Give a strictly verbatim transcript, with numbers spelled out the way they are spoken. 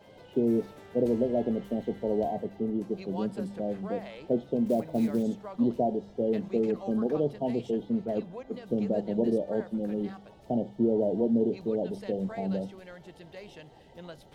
curious what it would look like in the transfer portal, what opportunities this presents himself. But Coach Tim Beck comes in, you decide to stay and stay with him. What were those conversations like with Tim Beck, and what did it ultimately kind of feel like? What made it feel like to stay in Conway?